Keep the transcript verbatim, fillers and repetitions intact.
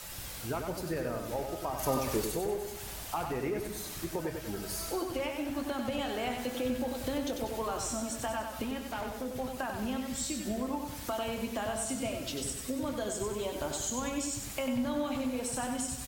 já considerando a ocupação de pessoas, adereços e coberturas. O técnico também alerta que é importante a população estar atenta ao comportamento seguro para evitar acidentes. Uma das orientações é não arremessar